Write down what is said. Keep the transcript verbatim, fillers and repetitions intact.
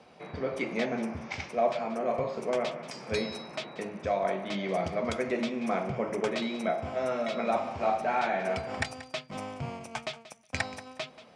ธุรกิจเนี้ยมันเราทำแล้วเราก็รู้สึกว่าแบบเฮ้ย enjoy ดีว่ะแล้วมันก็จะยิ่งมันคนดูก็จะยิ่งแบบมันรับรับได้นะ